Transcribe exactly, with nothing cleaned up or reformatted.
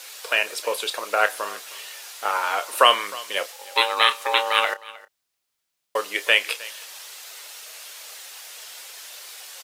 plan his posters coming back from, uh, from you know, or do you think